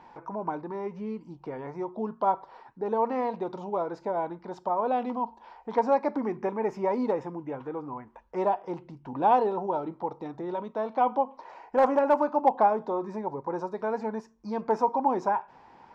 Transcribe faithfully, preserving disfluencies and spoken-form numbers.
como mal de Medellín y que haya sido culpa de Leonel, de otros jugadores que habían encrespado el ánimo. El caso era que Pimentel merecía ir a ese Mundial de los noventa. Era el titular, era el jugador importante de la mitad del campo. Y al final no fue convocado y todos dicen que fue por esas declaraciones y empezó como esa